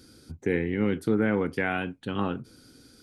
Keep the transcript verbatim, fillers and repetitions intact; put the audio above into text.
对，因为我坐在我家正好